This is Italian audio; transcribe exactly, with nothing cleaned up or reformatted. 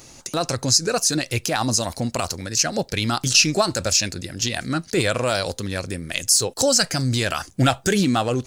L'altra considerazione è che Amazon ha comprato, come dicevamo prima, il cinquanta per cento di M G M per otto miliardi e mezzo. Cosa cambierà? Una prima valutazione